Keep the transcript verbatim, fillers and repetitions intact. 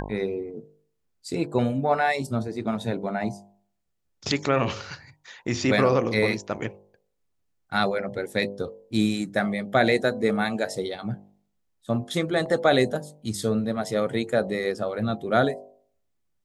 Eh, sí, como un Bonais, no sé si conoces el Bonais. Sí, claro. Y sí, he Bueno, probado los bonis eh, también. ah, bueno, perfecto. Y también paletas de manga se llama. Son simplemente paletas y son demasiado ricas de sabores naturales.